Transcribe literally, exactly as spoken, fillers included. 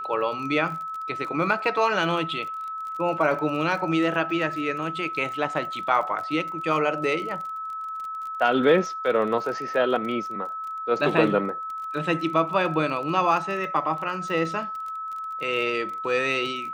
Colombia, que se come más que todo en la noche, como para como una comida rápida así de noche, que es la salchipapa. ¿Sí he escuchado hablar de ella? Tal vez, pero no sé si sea la misma. Entonces tú cuéntame. La salchipapa es, bueno, una base de papa francesa, eh, puede ir